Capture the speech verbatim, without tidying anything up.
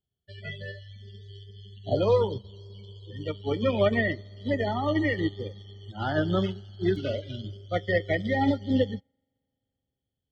hello, എന്റെ പൊന്നു മോനെ, ഇന്ന് രാവിലെ എണീറ്റ് ഞാനൊന്നും ഇല്ല, പക്ഷെ കല്യാണത്തിന്റെ